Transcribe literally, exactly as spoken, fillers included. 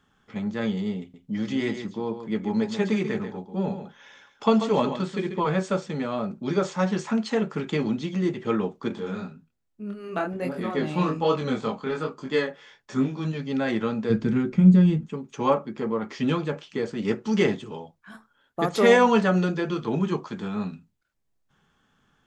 굉장히 유리해지고 그게 몸에 체득이 되는 거고 펀치 원, 투, 쓰리, 포 했었으면 우리가 사실 상체를 그렇게 움직일 일이 별로 없거든. 음, 맞네, 이렇게 손을 그러네. 뻗으면서 그래서 그게 등 근육이나 이런 데들을 굉장히 좀 조합 이렇게 뭐라 균형 잡히게 해서 예쁘게 해줘. 그 맞아. 체형을 잡는데도 너무 좋거든.